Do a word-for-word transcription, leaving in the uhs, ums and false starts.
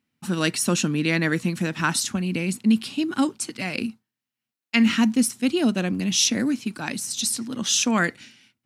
of like social media and everything for the past twenty days. And he came out today and had this video that I'm going to share with you guys. It's just a little short.